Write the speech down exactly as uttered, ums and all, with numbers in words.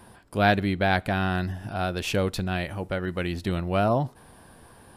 Glad to be back on uh, the show tonight. Hope everybody's doing well.